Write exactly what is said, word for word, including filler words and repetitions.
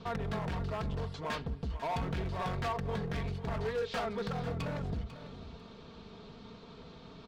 And him have a conscious man. All this and that would be inspiration.